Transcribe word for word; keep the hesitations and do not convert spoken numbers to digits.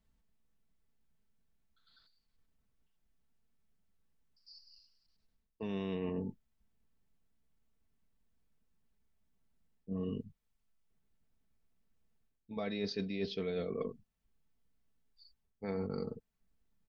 음, হুম। বাড়ি এসে দিয়ে চলে গেল। হ্যাঁ,